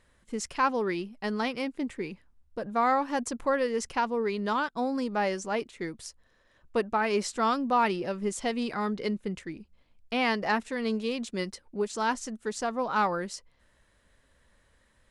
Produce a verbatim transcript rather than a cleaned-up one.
his cavalry and light infantry, but Varro had supported his cavalry not only by his light troops, but by a strong body of his heavy armed infantry, and after an engagement which lasted for several hours,